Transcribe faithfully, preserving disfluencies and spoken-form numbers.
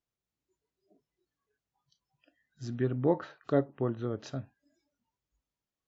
Sberbox как пользоваться?